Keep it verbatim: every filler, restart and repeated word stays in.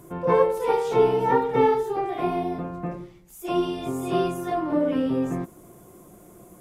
Potser și al meu suflet, si, si să muriți.